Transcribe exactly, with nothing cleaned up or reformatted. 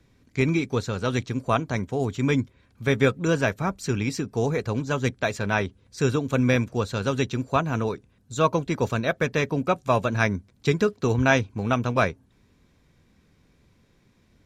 Kiến nghị của Sở Giao dịch Chứng khoán Thành phố Hồ Chí Minh về việc đưa giải pháp xử lý sự cố hệ thống giao dịch tại sở này, sử dụng phần mềm của Sở Giao dịch Chứng khoán Hà Nội do Công ty Cổ phần ép pê tê cung cấp vào vận hành chính thức từ hôm nay, mùng năm tháng bảy.